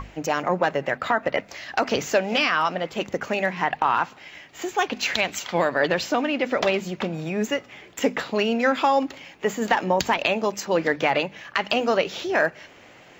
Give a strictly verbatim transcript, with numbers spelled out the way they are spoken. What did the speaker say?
down or whether they're carpeted. Okay, so now I'm going to take the cleaner head off. This is like a transformer. There's so many different ways you can use it to clean your home. This is that multi-angle tool you're getting. I've angled it here